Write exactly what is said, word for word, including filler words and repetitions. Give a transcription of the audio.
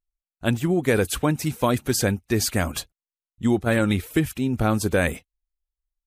and you will get a twenty-five percent discount. You will pay only fifteen pounds a day.